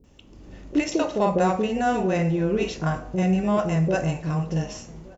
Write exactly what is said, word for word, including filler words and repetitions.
Please look for Belvina when you reach Animal and Bird Encounters.